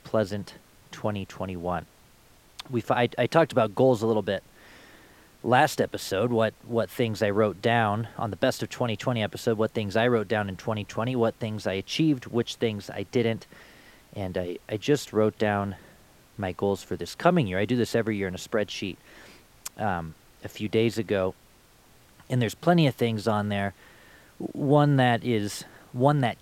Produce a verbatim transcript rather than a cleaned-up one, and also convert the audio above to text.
pleasant twenty twenty-one. We I, I talked about goals a little bit last episode, what, what things I wrote down on the Best of twenty twenty episode, what things I wrote down in twenty twenty, what things I achieved, which things I didn't. And I, I just wrote down my goals for this coming year. I do this every year in a spreadsheet um, a few days ago. And there's plenty of things on there. One that is one that